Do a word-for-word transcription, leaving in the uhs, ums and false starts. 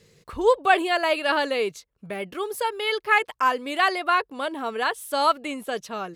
खूब बढ़िया लागि रहल अछि! बेडरूमसँ मेल खाइत आलमीरा लेबाक मन हमरा सभ दिनसँ छल।